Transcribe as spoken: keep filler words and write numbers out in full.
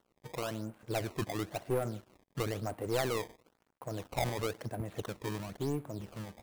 con la digitalización de los materiales, con escáneres que también se construyen aquí, con diseños